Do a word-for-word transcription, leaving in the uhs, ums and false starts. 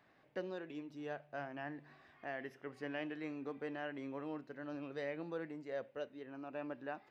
പെട്ടെന്ന് റിഡീം ചെയ്യുക. ഞാൻ ഡിസ്ക്രിപ്ഷനിൽ അതിൻ്റെ ലിങ്കും പിന്നെ റിഡീം കോഡും കൊടുത്തിട്ടുണ്ട്. നിങ്ങൾ വേഗം പോയി റിഡീം ചെയ്യുക. എപ്പോഴാണ് തീരണമെന്ന് പറയാൻ പറ്റില്ല.